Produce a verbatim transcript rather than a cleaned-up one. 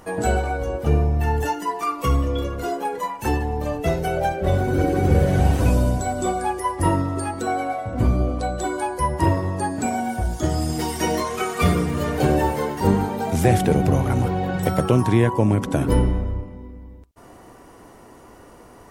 Δεύτερο πρόγραμμα εκατόν τρία κόμμα επτά.